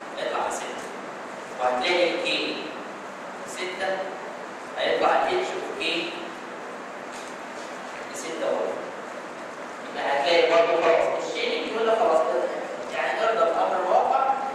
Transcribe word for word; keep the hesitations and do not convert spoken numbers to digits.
هيطلع ستة، وهتلاقي الكي ستة هيطلع الاتش اوف كي بستة وربع. يبقى هتلاقي برضه خلاص الشيء يقول لك خلاص يعني ارضى بامر الواقع